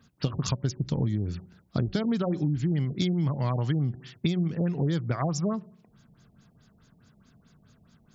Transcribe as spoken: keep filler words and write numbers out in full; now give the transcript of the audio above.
צריך לחפש את האויב. היותר מדי אויבים, אם הערבים, אם אין אויב בעזה,